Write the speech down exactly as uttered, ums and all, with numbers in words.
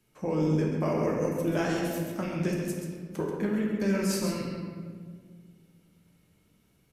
Hold the power of life and death for every person